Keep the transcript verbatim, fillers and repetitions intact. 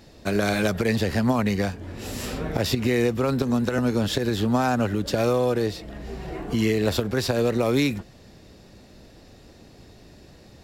A la, la prensa hegemónica. Así que de pronto encontrarme con seres humanos, luchadores, y eh, la sorpresa de verlo a Vic.